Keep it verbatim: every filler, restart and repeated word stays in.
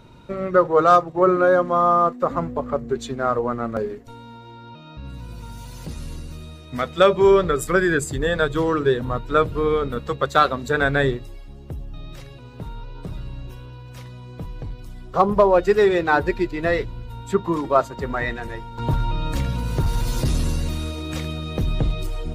د ګلاب ګل نه یمه ته هم په خط د چنار ونه نه یې. مطلب نه زړه دې د سینې نه جوړ دی، مطلب نه ته په چا غمجنه نه یې. غم به وجلې وې نازکې جینۍ، شکر وباسه چې مینه نه یې.